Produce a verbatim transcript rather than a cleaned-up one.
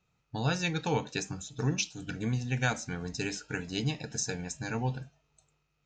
Малайзия готова к тесному сотрудничеству с другими делегациями в интересах проведения этой совместной работы.